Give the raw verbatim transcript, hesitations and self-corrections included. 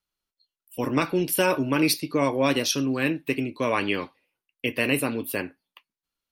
Formakuntza humanistikoagoa jaso nuen teknikoa baino, eta ez naiz damutzen.